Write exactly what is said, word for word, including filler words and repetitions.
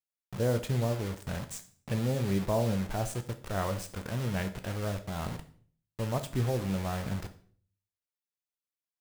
There are two marvelous knights, and namely ball and pacific prowess of any knight that ever I found, were much beholden to mine and